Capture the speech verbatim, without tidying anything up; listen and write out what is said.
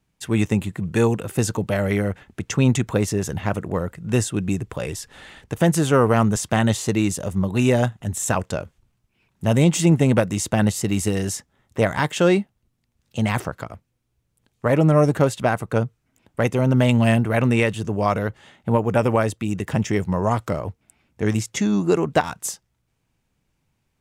where you think you could build a physical barrier between two places and have it work, this would be the place. The fences are around the Spanish cities of Melilla and Ceuta. Now, the interesting thing about these Spanish cities is they are actually in Africa, right on the northern coast of Africa, right there on the mainland, right on the edge of the water, in what would otherwise be the country of Morocco. There are these two little dots.